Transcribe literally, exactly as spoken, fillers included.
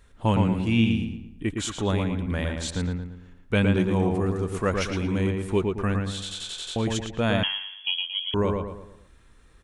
"Hun-Hee," exclaimed Manston, bending over the freshly made footprints. "Oist back, bro."